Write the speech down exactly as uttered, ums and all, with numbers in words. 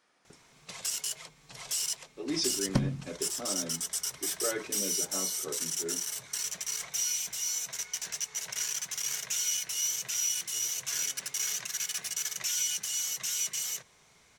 The lease agreement at the time described him as a house carpenter.